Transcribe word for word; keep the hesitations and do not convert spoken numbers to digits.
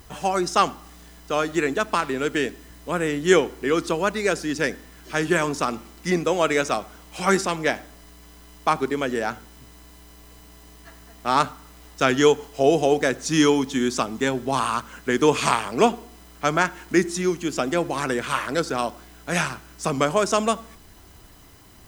開心。在二零一八年裏邊，我哋要嚟到做一啲嘅事情，係讓神見到我哋嘅時候開心嘅，包括啲乜嘢啊？啊，就係要好好嘅照住神嘅話嚟到行咯，係咪啊？你照住神嘅話嚟行嘅時候，哎呀，神咪開心咯。